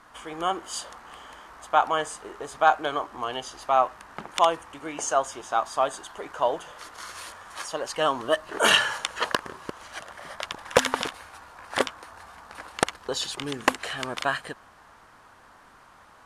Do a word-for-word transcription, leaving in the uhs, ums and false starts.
three months. It's about minus, it's about, no not minus, it's about five degrees Celsius outside, so it's pretty cold. So let's get on with it. Let's just move the camera back a